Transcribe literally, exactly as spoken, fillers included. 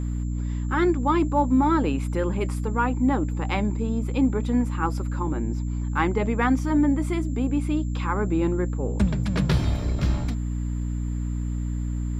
And why Bob Marley still hits the right note for M Ps in Britain's House of Commons. I'm Debbie Ransom and this is B B C Caribbean Report.